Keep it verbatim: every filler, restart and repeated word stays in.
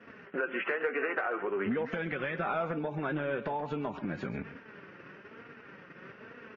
Sie stellen ja Geräte auf, oder wie? Wir stellen Geräte auf und machen eine Tages- und Nachtmessung.